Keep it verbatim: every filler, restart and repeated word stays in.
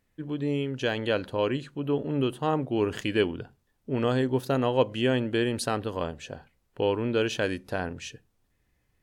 بودیم، جنگل تاریک بود و اون دوتا هم گرخیده بودن. اونا هی گفتن آقا بیاین بریم سمت قائمشهر، بارون داره شدیدتر میشه.